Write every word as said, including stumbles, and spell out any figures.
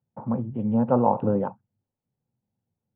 ทำไมอย่างเงี้ยตลอดเลยอะ